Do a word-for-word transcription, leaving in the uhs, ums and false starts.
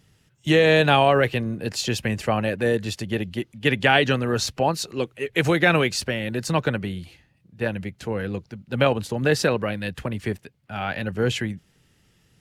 Yeah, no, I reckon it's just been thrown out there just to get a get, get a gauge on the response. Look, if we're going to expand, it's not going to be down in Victoria. Look, the, the Melbourne Storm, they're celebrating their twenty-fifth uh, anniversary